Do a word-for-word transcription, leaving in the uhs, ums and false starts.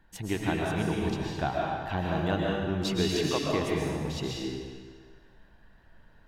생길 가능성이 높아지니까 가능하면 음식을 싱겁게 해서 먹는 것이